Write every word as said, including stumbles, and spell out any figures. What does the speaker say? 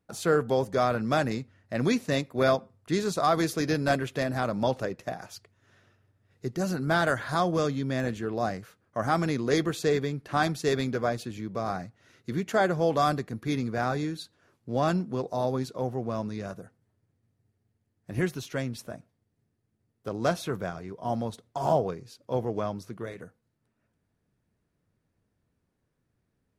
serve both God and money, and we think, well, Jesus obviously didn't understand how to multitask. It doesn't matter how well you manage your life or how many labor-saving, time-saving devices you buy. If you try to hold on to competing values, one will always overwhelm the other. And here's the strange thing. The lesser value almost always overwhelms the greater.